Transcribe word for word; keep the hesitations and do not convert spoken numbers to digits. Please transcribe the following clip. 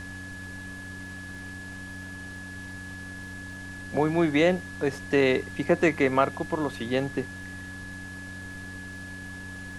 Muy, muy bien. Este, fíjate que marco por lo siguiente.